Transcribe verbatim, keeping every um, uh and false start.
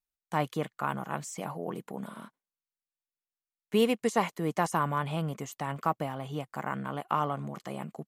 tai kirkkaan oranssia huulipunaa. Piivi pysähtyi tasaamaan hengitystään kapealle hiekkarannalle aallonmurtajan kupeessa.